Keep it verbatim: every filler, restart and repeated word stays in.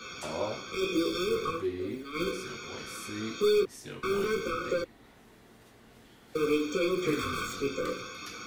A, B, ici un point C, ici un point D.